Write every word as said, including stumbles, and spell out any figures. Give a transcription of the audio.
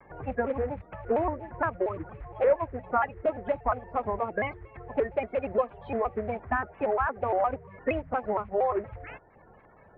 Então, o sabor. Eu, vocês sabem, todo dia eu falo do sabor do Nordeste, porque ele tem aquele gostinho apimentado que eu adoro, principalmente no arroz.